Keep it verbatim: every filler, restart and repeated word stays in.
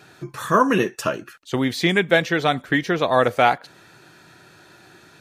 permanent type. So we've seen adventures on creatures or artifacts.